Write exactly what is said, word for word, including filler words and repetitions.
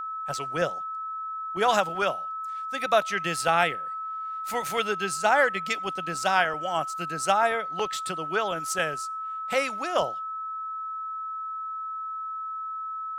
has a will. We all have a will. Think about your desire. For, for the desire to get what the desire wants, the desire looks to the will and says, hey, will,